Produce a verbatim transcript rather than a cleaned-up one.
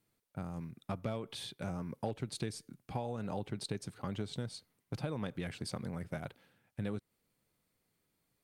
um, about um, altered states, Paul and Altered States of Consciousness. The title might be actually something like that. And it was